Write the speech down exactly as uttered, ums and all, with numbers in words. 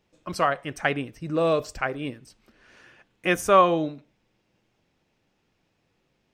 I'm sorry, and tight ends. He loves tight ends. And so